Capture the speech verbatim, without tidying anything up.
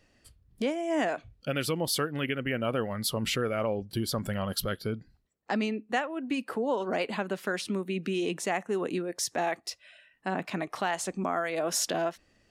Yeah. And there's almost certainly going to be another one, so I'm sure that'll do something unexpected. I mean, that would be cool, right? Have the first movie be exactly what you expect, uh, kind of classic Mario stuff.